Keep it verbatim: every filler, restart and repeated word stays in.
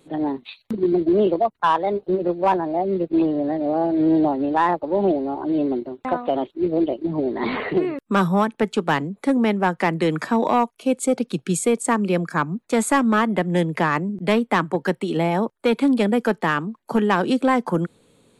นั่นน่ะมันมีก็บ่ปลาแล้วมีทุกวันแล้วมีมือแล้วแต่ว่ามีหน่อยมีหลายก็บ่ฮู้เนาะอันนี้มันต้องกับเจ้าหน้าที่เพิ่นได้บ่ฮู้นะมาฮอดปัจจุบันถึงแม้นว่าการเดินเข้าออกเขตเศรษฐกิจพิเศษสามเหลี่ยมขำจะสามารถดำเนินการได้ตามปกติแล้วแต่ทั้งยังได้ก็ตามคนลาวอีกหลายคน